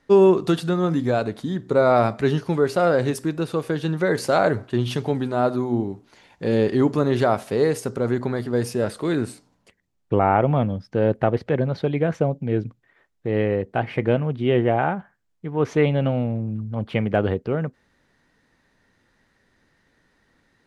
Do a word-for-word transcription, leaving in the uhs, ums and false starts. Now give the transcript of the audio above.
Tô, tô te dando uma ligada aqui pra, pra gente conversar a respeito da sua festa de aniversário, que a gente tinha combinado é, eu planejar a festa pra ver como é que vai ser as coisas. Claro, mano. Eu tava esperando a sua ligação mesmo. É, tá chegando o dia já e você ainda não, não tinha me dado retorno?